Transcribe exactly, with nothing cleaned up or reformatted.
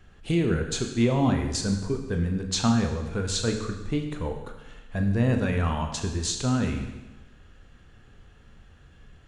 Hera took the eyes and put them in the tail of her sacred peacock, and there they are to this day.